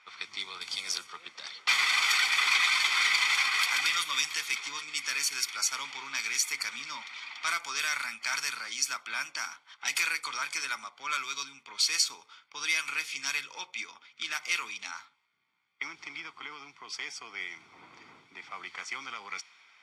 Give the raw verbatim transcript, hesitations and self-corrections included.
objetivo de quién es el propietario. Al menos noventa efectivos militares se desplazaron por un agreste camino para poder arrancar de raíz la planta. Hay que recordar que de la amapola, luego de un proceso, podrían refinar el opio y la heroína. Tengo entendido que luego de un proceso de, de fabricación, de elaboración,